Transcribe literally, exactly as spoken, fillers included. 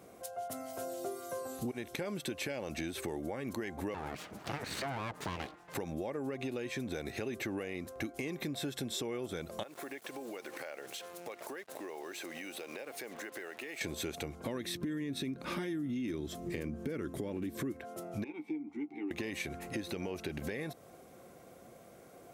When it comes to challenges for wine grape growers, they're so up on it. From water regulations and hilly terrain to inconsistent soils and unpredictable weather patterns. But grape growers who use a Netafim drip irrigation system are experiencing higher yields and better quality fruit. Netafim drip irrigation is the most advanced